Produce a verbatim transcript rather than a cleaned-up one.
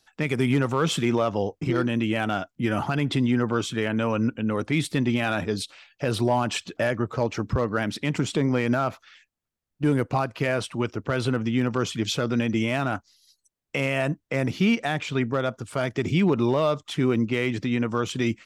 I think at the university level here mm-hmm. in Indiana, you know, Huntington University, I know in, in Northeast Indiana has has launched agriculture programs. Interestingly enough, doing a podcast with the president of the University of Southern Indiana, and and he actually brought up the fact that he would love to engage the university